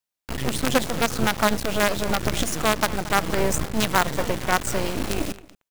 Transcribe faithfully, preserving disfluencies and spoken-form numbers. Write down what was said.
usłyszeć po prostu na końcu, że, że no to wszystko tak naprawdę jest niewarte tej pracy i,